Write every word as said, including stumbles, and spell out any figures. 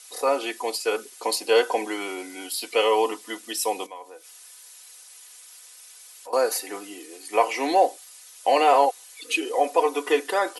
Ça, j'ai considéré, considéré comme le, le super-héros le plus puissant de Marvel. Ouais, c'est logique, largement. On a, on, tu- on parle de quelqu'un